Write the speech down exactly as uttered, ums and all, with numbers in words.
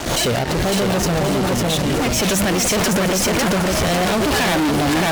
A tutaj dobre są, jak się dostaliście, to dostaliście to autokarami.